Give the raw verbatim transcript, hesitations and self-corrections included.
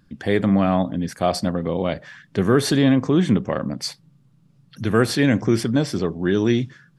You pay them well, and these costs never go away. Diversity and inclusion departments. Diversity and inclusiveness is a really